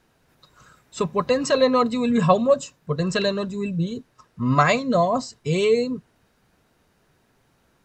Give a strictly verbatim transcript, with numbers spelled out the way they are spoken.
So potential energy will be how much? Potential energy will be minus m